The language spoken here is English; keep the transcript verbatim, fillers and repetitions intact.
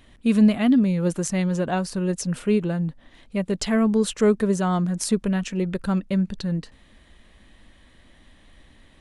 Even the enemy was the same as at Austerlitz and Friedland, yet the terrible stroke of his arm had supernaturally become impotent.